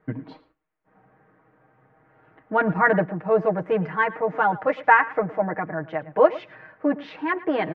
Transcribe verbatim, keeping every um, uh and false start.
students. One part of the proposal received high-profile pushback from former Governor Jeb Bush, who championed